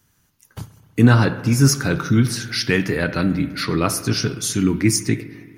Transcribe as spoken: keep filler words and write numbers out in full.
Innerhalb dieses Kalküls stellte er dann die scholastische Syllogistik